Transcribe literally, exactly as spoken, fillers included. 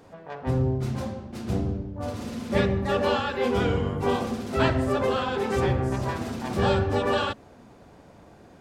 Get the bloody move on, that's the bloody sense.